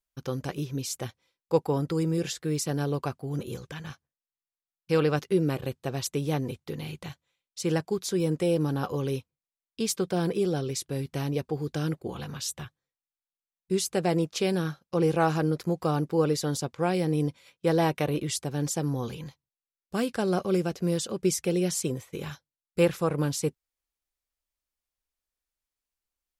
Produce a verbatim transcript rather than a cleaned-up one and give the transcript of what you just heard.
Tonta ihmistä kokoontui myrskyisenä lokakuun iltana. He olivat ymmärrettävästi jännittyneitä, sillä kutsujen teemana oli istutaan illallispöytään ja puhutaan kuolemasta. Ystäväni Jenna oli raahannut mukaan puolisonsa Brianin ja lääkäriystävänsä Mollyn. Paikalla olivat myös opiskelija Cynthia, performanssit